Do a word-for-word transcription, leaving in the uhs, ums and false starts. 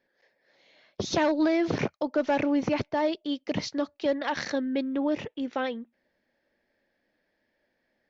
Llawlyfr o gyfarwyddiadau i Gristnogion a chymunwyr ifanc.